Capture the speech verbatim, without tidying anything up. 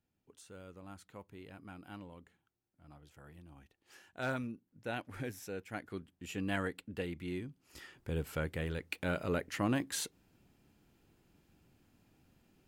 what's uh, the last copy at Mount Analog, and I was very annoyed. Um, that was a track called Generic Debut, bit of uh, Gaelic uh, electronics.